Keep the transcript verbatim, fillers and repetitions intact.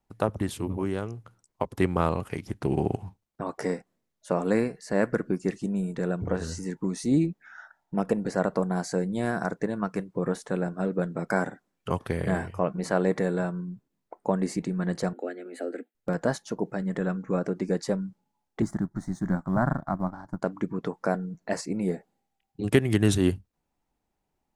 tetap di suhu yang optimal kayak gitu. Oke, soalnya saya berpikir gini, dalam proses Nah, distribusi, makin besar tonasenya artinya makin boros dalam hal bahan bakar. oke. Nah, kalau misalnya dalam kondisi di mana jangkauannya misal terbatas, cukup hanya dalam dua atau tiga jam distribusi sudah kelar, apakah tetap dibutuhkan es ini ya? Mungkin gini sih,